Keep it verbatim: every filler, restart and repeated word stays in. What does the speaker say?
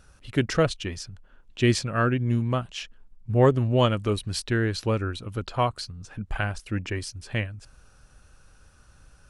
He could trust Jason. Jason already knew much. More than one of those mysterious letters of the toxins had passed through Jason's hands.